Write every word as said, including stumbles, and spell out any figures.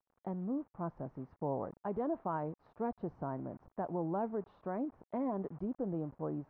and move processes forward. Identify stretch assignments that will leverage strengths and deepen the employee's